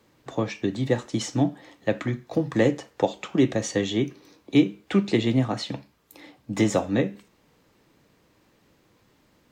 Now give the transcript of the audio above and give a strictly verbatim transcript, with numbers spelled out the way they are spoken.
approche de divertissement la plus complète pour tous les passagers et toutes les générations. Désormais,